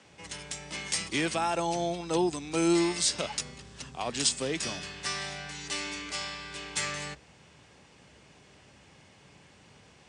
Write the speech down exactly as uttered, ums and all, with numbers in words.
If I don't know the moves, huh, I'll just fake them.